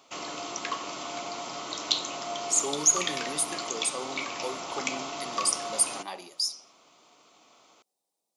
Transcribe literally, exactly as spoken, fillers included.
Su uso lingüístico es aún hoy común en las Islas Canarias.